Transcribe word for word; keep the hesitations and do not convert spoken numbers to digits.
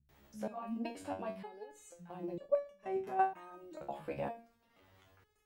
So I've mixed up my colours, I'm going to wet the paper and off we go.